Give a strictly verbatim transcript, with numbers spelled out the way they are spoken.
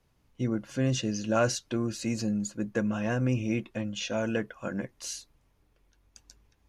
He would finish his last two seasons with the Miami Heat and Charlotte Hornets.